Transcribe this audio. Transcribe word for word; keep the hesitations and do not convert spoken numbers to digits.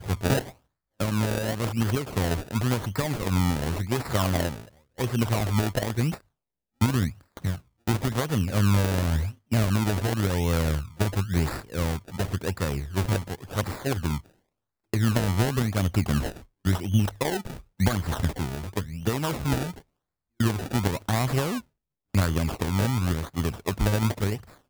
En uh, was het mislukt al. En toen was die kans ook niet meer. Dus ik wist gewoon al, als je de graag bol tekent, moet doen. Ja. Dus dit was hem. En uh, nou, nu de voordeel uh, dat het dus, uh, dacht ik, oké, okay, dus ik ga het zelf doen. Ik moet dan voorbereiden aan de toekomst. Dus ik moet ook bandjes besturen. Dus ik demo's doen, die hebben het Agro, naar Jan Stolman, die was die dat opleidingsproject.